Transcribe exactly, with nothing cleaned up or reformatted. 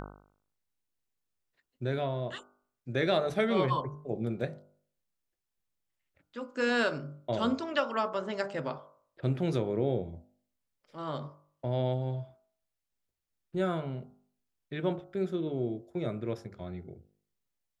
내가 내가 아는 설명 메시지가 어, 없는데. 조금 어, 전통적으로 한번 생각해봐. 전통적으로 어, 어 그냥 일반 팥빙수도 콩이 안 들어갔으니까 아니고.